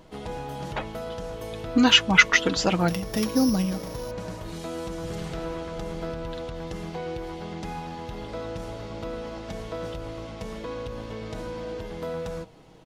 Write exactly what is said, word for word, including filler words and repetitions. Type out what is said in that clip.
Нашу Машку, что ли, взорвали? Да ё-моё.